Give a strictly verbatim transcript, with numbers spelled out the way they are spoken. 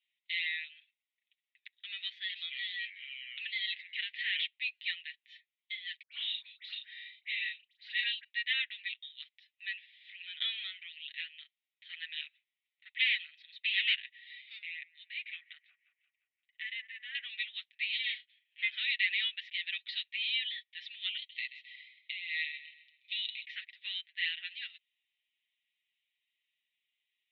eh, ja, men vad säger man, i, ja, men i liksom karaktärsbyggandet i ett lag också. Eh, så det är väl det där de vill åt, men från en annan roll än att han är med på planen som spelare. Eh, och det är klart att är det det där de vill åt, det är, man hör ju det när jag beskriver också, att det är ju lite småluttigt eh, exakt vad det är han gör.